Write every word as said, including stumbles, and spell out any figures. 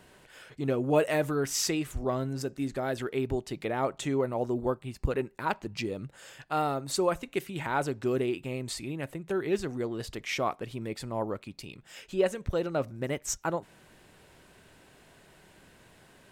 you know, whatever safe runs that these guys are able to get out to and all the work he's put in at the gym. Um, so I think if he has a good eight-game seeding, I think there is a realistic shot that he makes an all-rookie team. He hasn't played enough minutes, I don't